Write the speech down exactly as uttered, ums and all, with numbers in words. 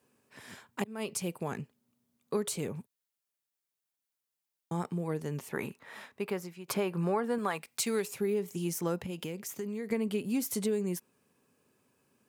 I might take one or two, not more than three, because if you take more than like two or three of these low pay gigs, then you're going to get used to doing these